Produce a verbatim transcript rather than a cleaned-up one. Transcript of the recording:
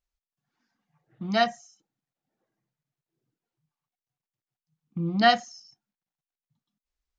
neuf, neuf,